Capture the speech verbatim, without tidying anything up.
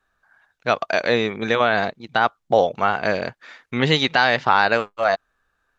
กับเออเออมันเรียกว่ากีตาร์โปร่งมาเออมันไม่ใช่กีตาร์ไฟฟ้าด้วย